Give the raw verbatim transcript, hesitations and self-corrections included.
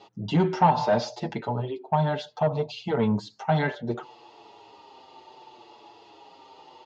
Due process typically requires public hearings prior to the